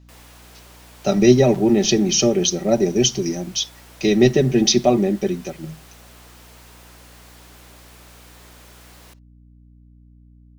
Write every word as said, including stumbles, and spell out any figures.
També hi ha algunes emissores de ràdio d'estudiants que emeten principalment per Internet.